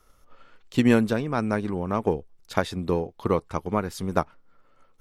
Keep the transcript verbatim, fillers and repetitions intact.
김 위원장이 만나길 원하고 자신도 그렇다고 말했습니다.